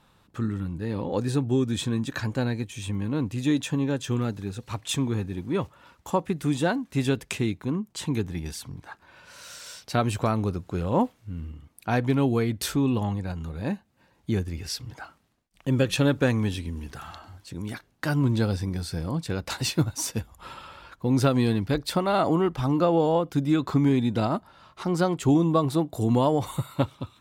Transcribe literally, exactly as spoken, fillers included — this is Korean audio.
부르는데요. 어디서 뭐 드시는지 간단하게 주시면은 디제이 천이가 전화드려서 밥 친구 해드리고요. 커피 두 잔, 디저트 케이크는 챙겨드리겠습니다. 잠시 광고 듣고요. 음, I've been away too long 이라는 노래 이어드리겠습니다. 임백천의 백뮤직입니다. 지금 약간 문제가 생겼어요. 제가 다시 왔어요. 공삼이오 님, 백천아 오늘 반가워. 드디어 금요일이다. 항상 좋은 방송 고마워.